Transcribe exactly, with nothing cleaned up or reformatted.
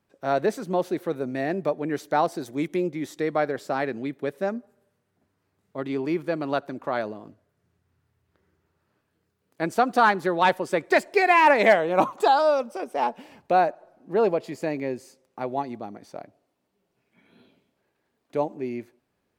Uh, this is mostly for the men, but when your spouse is weeping, do you stay by their side and weep with them? Or do you leave them and let them cry alone? And sometimes your wife will say, just get out of here, you know, oh, I'm so sad. But really what she's saying is, I want you by my side. Don't leave